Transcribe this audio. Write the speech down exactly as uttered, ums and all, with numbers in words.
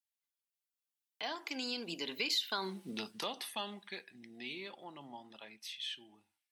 Elkenien wie der wis fan dat dat famke nea oan 'e man reitsje soe.